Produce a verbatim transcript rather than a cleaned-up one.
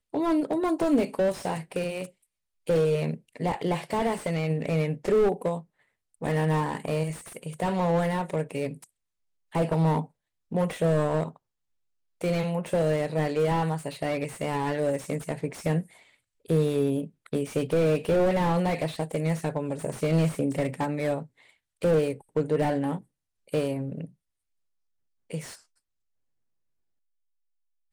Un, mon- un montón de cosas que eh, la- las caras en el, en el truco. Bueno, nada, es, está muy buena porque hay como mucho, tiene mucho de realidad más allá de que sea algo de ciencia ficción. Y, y sí, qué, qué buena onda que hayas tenido esa conversación y ese intercambio eh, cultural, ¿no? Em, eso.